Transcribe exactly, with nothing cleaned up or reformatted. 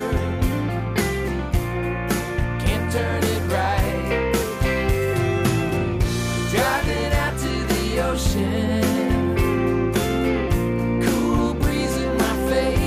can't turn it right. Driving out to the ocean,